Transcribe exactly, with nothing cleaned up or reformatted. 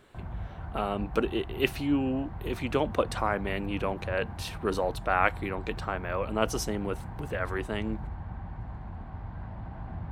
Um, but if you if you don't put time in, you don't get results back, or you don't get time out, and that's the same with, with everything.